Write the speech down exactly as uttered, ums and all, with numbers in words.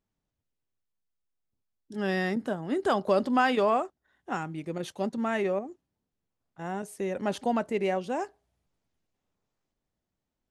É, então, então, quanto maior, ah, amiga, mas quanto maior, ah, será, mas com material já?